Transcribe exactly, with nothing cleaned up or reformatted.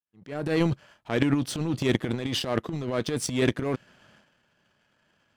Օլիմպիադայում հարյուր ութսունութ երկրների շարքում նվաճեց երկրորդ